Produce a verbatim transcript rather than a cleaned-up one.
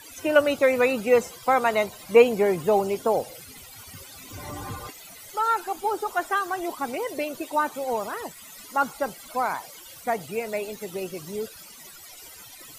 kilometer radius permanent danger zone ito. Mga kapuso, kasama nyo kami twenty-four oras. Mag-subscribe sa G M A Integrated News